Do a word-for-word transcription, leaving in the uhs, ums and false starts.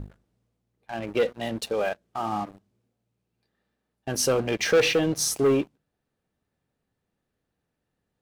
kind of getting into it. Um, and so nutrition, sleep,